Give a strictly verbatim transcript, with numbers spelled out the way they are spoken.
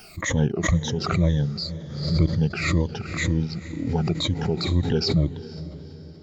Try open source clients, but make sure to choose one that supports rootless mode.